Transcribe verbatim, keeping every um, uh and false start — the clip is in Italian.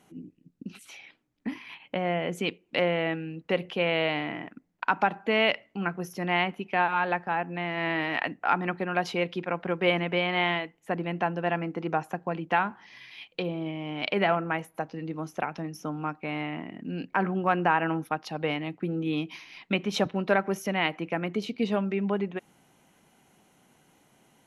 Mhmm, sì. Ehm, sì, ehm, perché a parte una questione etica, la carne, a a meno che non la cerchi proprio bene, bene, sta diventando veramente di bassa qualità, ehm, ed è ormai stato dimostrato insomma che, mhmm, a lungo andare non faccia bene. Quindi mettici appunto la questione etica, mettici che c'è un bimbo di due